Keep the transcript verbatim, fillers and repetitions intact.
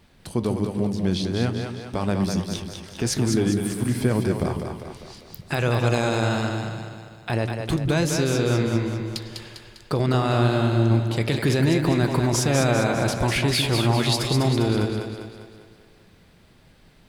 Trop dans votre monde imaginaire par la musique. Qu'est-ce que vous avez voulu faire au départ? Alors, à la, à la toute base, euh, quand on a, donc, il y a quelques années, quand on a commencé à, à se pencher sur l'enregistrement de,